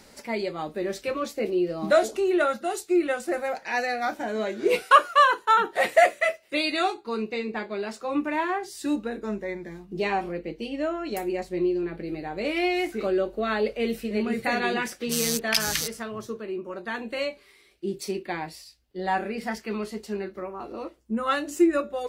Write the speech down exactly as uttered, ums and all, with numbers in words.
que ha llevado, pero es que hemos tenido... Dos kilos, dos kilos he adelgazado allí. Pero contenta con las compras. Súper contenta. Ya has repetido, ya habías venido una primera vez, sí. Con lo cual el fidelizar a las clientas es algo súper importante. Y chicas, las risas que hemos hecho en el probador no han sido pocas.